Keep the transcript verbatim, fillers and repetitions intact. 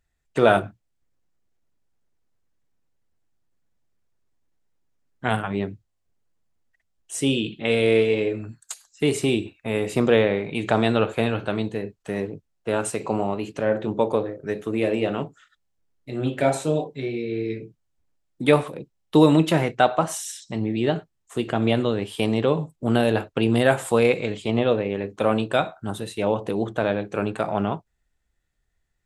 Claro. Ah, bien. Sí, eh, sí, sí. Eh, siempre ir cambiando los géneros también te, te, te hace como distraerte un poco de, de tu día a día, ¿no? En mi caso, eh, yo tuve muchas etapas en mi vida. Fui cambiando de género. Una de las primeras fue el género de electrónica. No sé si a vos te gusta la electrónica o no.